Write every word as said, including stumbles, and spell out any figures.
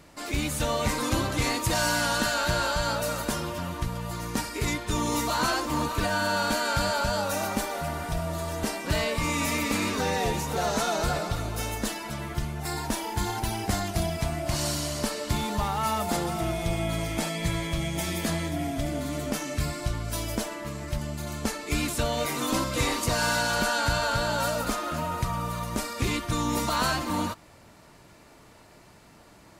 Pisau tuknya jauh, itu baguslah. Leileslah Imamoni, pisau tuknya jauh, itu bagus.